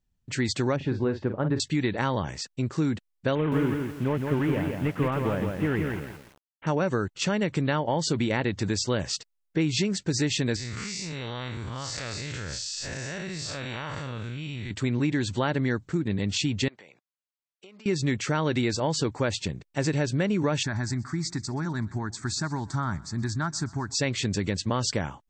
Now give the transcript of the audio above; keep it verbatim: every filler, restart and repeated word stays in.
Entries to Russia's list of undisputed allies include Belarus, North Korea, Nicaragua, and Syria. However, China can now also be added to this list. Beijing's position is between leaders Vladimir Putin and Xi Jinping. India's neutrality is also questioned, as it has many. Russia has increased its oil imports for several times and does not support sanctions against Moscow.